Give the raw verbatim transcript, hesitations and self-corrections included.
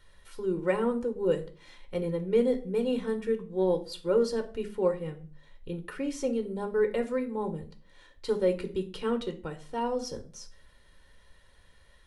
flew round the wood, and in a minute many hundred wolves rose up before him, increasing in number every moment, till they could be counted by thousands.